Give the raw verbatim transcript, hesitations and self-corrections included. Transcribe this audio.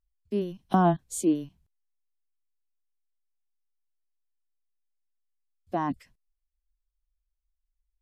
B A C. Back.